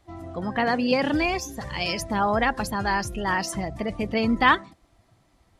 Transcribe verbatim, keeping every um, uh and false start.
Como cada viernes, a esta hora, pasadas las trece treinta,